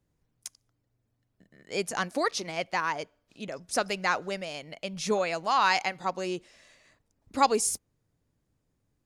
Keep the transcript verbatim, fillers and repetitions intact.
it's unfortunate that, you know, something that women enjoy a lot and probably, probably